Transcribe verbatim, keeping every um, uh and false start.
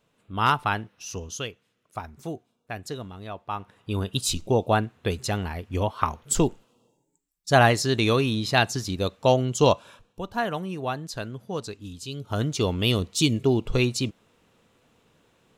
麻烦琐碎反复，但这个忙要帮，因为一起过关对将来有好处。再来是留意一下自己的工作不太容易完成，或者已经很久没有进度推进，